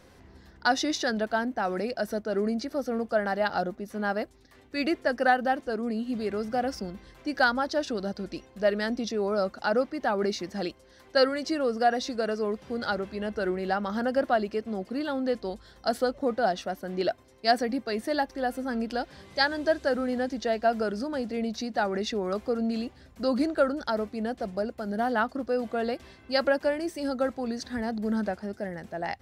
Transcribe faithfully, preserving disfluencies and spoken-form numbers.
आशिष चंद्रकांत तावडे असं तरुणींची फसवणूक करणाऱ्या आरोपीचं नाव आहे। पीडित तक्रारदार तरुणी ही बेरोजगार असून ती कामाच्या शोधात होती। दरम्यान तिची ओळख आरोपी तावडेशी झाली। तरुणीची रोजगाराची गरज ओळखून आरोपीनं तरुणीला महानगरपालिकेत नोकरी लावून देतो असं खोटं आश्वासन दिलं। यासाठी पैसे लागतील असं सांगितलं। त्यानंतर तरुणीनं तिच्या एका गरजू मैत्रिणीची तावडेशी ओळख करून दिली। दोघींकडून आरोपीनं तब्बल पंधरा लाख रुपये उकळले। या प्रकरणी सिंहगड पोलीस ठाण्यात गुन्हा दाखल करण्यात आला आहे।